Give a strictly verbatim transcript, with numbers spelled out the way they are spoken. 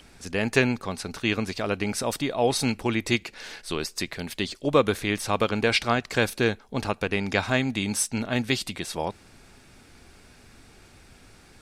Die Präsidentin konzentrieren sich allerdings auf die Außenpolitik. So ist sie künftig Oberbefehlshaberin der Streitkräfte und hat bei den Geheimdiensten ein wichtiges Wort.